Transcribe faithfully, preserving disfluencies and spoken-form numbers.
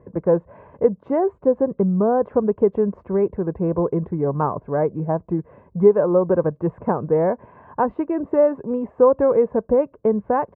because it just doesn't emerge from the kitchen straight to the table into your mouth, right? You have to give it a little bit of a discount there. Uh, Shigen says, mi soto is her pick. In fact,